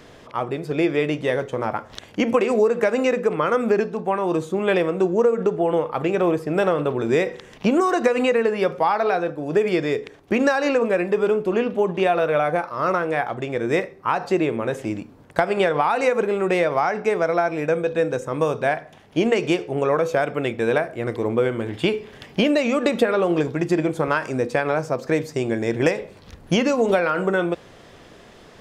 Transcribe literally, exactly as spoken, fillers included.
அப்படின்னு சொல்லி வேடிக்கையாக சொன்னாராம். இப்படி ஒரு கவிஞருக்கு மனம் வெறுத்து போன ஒரு சூழ்நிலை வந்து ஊற விட்டு போகணும் அப்படிங்கிற ஒரு சிந்தனை வந்த பொழுது இன்னொரு கவிஞர் எழுதிய பாடல் அதற்கு உதவியது. பின்னாளில் இவங்க ரெண்டு பேரும் தொழில் போட்டியாளர்களாக ஆனாங்க அப்படிங்கிறது ஆச்சரியமான செய்தி. கவிஞர் வாலி அவர்களுடைய வாழ்க்கை வரலாறில் இடம்பெற்ற இந்த சம்பவத்தை இன்னைக்கு உங்களோட ஷேர் பண்ணிக்கிட்டதில் எனக்கு ரொம்பவே மகிழ்ச்சி. இந்த யூடியூப் சேனல் உங்களுக்கு பிடிச்சிருக்குன்னு சொன்னால் இந்த சேனலை சப்ஸ்கிரைப் செய்யுங்கள் நேர்களே. இது உங்கள் அன்பு நண்பர்